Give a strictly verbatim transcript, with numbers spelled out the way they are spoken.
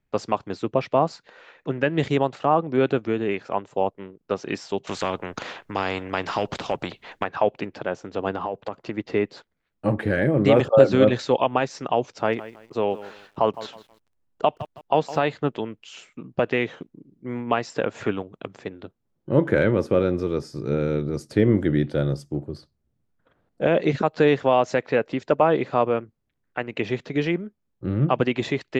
Das macht mir super Spaß. Und wenn mich jemand fragen würde, würde ich antworten, das ist sozusagen mein, mein Haupthobby, mein Hauptinteresse, so meine Hauptaktivität, Okay, und die was, mich was, persönlich so am meisten aufzeichnet, so halt ab, auszeichnet und bei der ich meiste Erfüllung empfinde. okay, was war denn so das, äh, das Themengebiet deines Buches? Äh, ich hatte, ich war sehr kreativ dabei. Ich habe eine Geschichte geschrieben, Mhm. aber die Geschichte